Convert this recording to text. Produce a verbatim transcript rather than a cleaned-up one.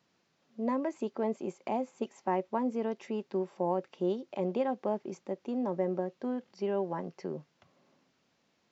Number Sequence is S six five one zero three two four K and date of birth is thirteen November two zero one two